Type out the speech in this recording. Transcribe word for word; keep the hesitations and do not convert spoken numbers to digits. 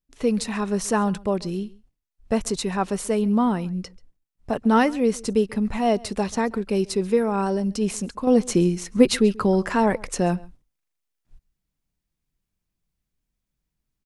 think to have a sound body, better to have a sane mind. But neither is to be compared to that aggregate of virile and decent qualities which we call character.